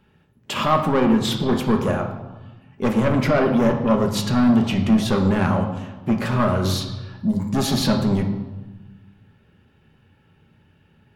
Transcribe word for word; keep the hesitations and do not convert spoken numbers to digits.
Top-rated sportsbook app. If you haven't tried it yet, well, it's time that you do so now, because this is something you